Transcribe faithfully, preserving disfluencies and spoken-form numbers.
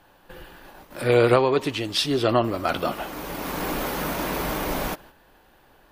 روابط جنسی زنان و مردان.